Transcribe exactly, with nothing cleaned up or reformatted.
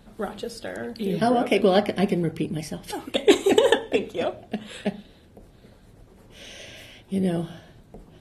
Rochester. Yeah. Oh, okay. Well, I can, I can repeat myself. Okay. Thank you. You know,